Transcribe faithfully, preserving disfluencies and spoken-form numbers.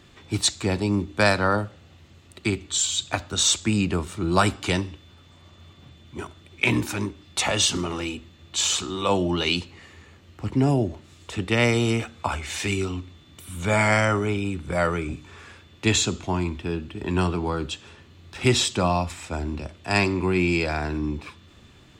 It's getting better. It's at the speed of lichen, you know, infinitesimally slowly. But no, today I feel very, very disappointed. In other words, pissed off and angry and